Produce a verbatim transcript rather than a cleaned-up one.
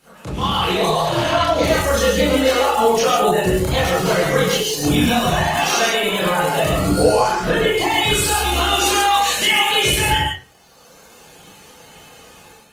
My how efforts have given me a lot more trouble than the effort for the preachers. You know that. Saying the right thing. Boy. Let me tell you something,